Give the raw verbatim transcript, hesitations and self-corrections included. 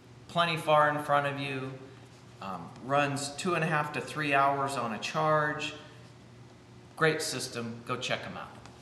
plenty far in front of you, um, runs two and a half to three hours on a charge. Great system, go check them out.